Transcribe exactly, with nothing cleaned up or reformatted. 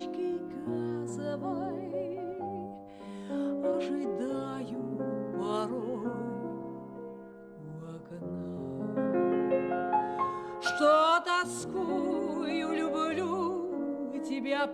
газовой ожидаю порой у окна, что тоскую, люблю тебя.